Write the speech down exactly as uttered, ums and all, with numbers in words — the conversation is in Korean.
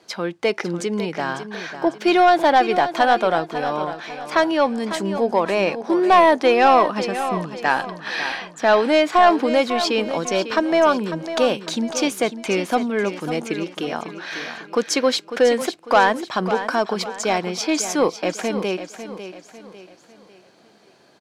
절대 금지입니다. 꼭 필요한 사람이 나타나더라고요. 상의 없는 중고거래 혼나야 돼요 하셨습니다. 자, 오늘 사연 보내주신 어제 판매왕님께 김치 세트 선물로 보내드릴게요. 고치고 싶은 습관, 반복하고 싶지 않은 실수, 에프엠 데이